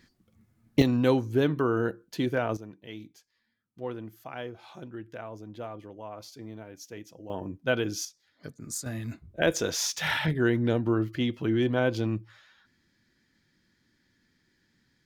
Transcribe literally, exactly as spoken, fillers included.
In November two thousand eight, more than five hundred thousand jobs were lost in the United States alone. That is... That's insane. That's a staggering number of people. You imagine